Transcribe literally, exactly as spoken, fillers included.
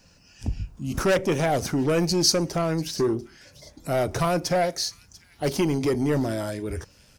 You correct it how? Through lenses sometimes, through uh, contacts. I can't even get near my eye with a